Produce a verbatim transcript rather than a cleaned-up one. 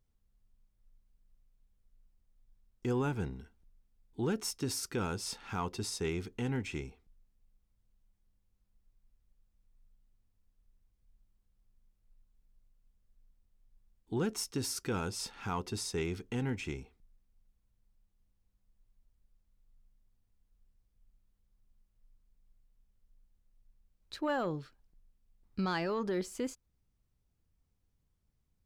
eleven. Let's discuss how to save energy. Let's discuss how to save energy. twelve. My older sister